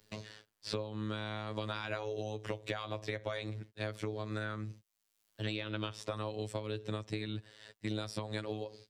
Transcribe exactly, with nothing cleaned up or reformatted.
som eh, var nära att plocka alla tre poäng eh, från eh, regerande mästarna och favoriterna till, till den här säsongen. Och